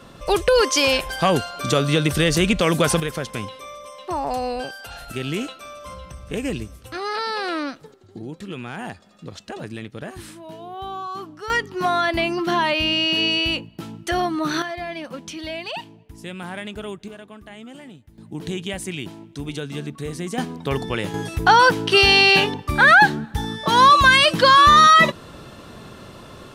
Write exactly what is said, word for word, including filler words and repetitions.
उठूचे how जल्दी जल्दी fresh है कि तळको आस ब्रेकफास्ट पई ओ गेली ए गेली उठ लो मा दसटा बजलानी परा ओ गुड मॉर्निंग भाई तो महारानी उठिलेनी से महारानी कर उठिबार कोन टाइम हेलानी उठे की आसिली तू भी जल्दी जल्दी फ्रेश हो जा तळको पळे okay uh oh my God